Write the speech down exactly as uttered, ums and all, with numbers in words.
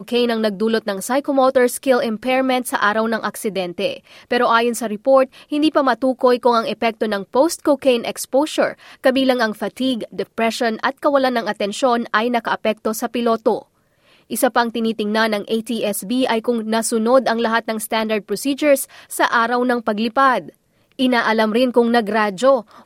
cocaine ang nagdulot ng psychomotor skill impairment sa araw ng aksidente. Pero ayon sa report, hindi pa matukoy kung ang epekto ng post-cocaine exposure, kabilang ang fatigue, depression at kawalan ng atensyon ay nakaapekto sa piloto. Isa pang tinitingnan ng A T S B ay kung nasunod ang lahat ng standard procedures sa araw ng paglipad. Inaalam rin kung nagradyo,